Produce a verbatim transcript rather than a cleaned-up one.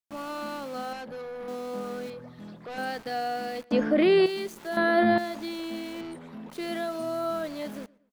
молодой, подайте Христа ради червонец.